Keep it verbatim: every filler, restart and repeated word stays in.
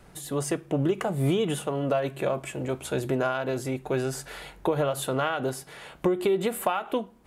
Se você publica vídeos falando da Ike Option, de opções binárias e coisas correlacionadas, porque de fato